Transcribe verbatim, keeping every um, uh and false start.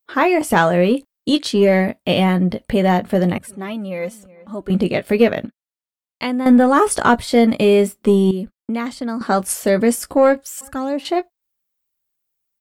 higher salary each year and pay that for the next nine years, hoping to get forgiven. And then the last option is the National Health Service Corps Scholarship.